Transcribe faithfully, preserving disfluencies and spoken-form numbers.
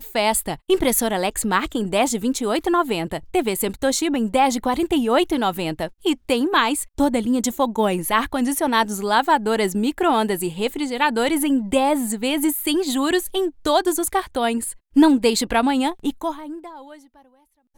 festa. Impressora Lexmark em dez de vinte e oito reais e noventa centavos. T V Sempre Toshiba em dez de quarenta e oito reais e noventa centavos. E tem mais! Toda linha de fogões, ar-condicionados, lavadoras, micro-ondas e refrigeradores em dez vezes sem juros em todos os cartões. Não deixe para amanhã e corra ainda hoje para o Extra.